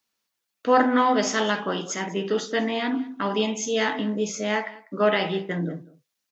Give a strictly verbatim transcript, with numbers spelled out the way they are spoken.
Porno bezalako hitzak dituztenean, audientzia indizeak gora egiten du.